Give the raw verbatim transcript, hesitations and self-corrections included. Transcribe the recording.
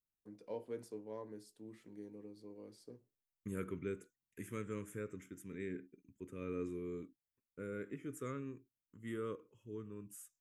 Und auch wenn es so warm ist, duschen gehen oder so, weißt du? Ja, komplett. Ich meine, wenn man fährt, dann schwitzt man eh brutal. Also, äh, ich würde sagen, wir holen uns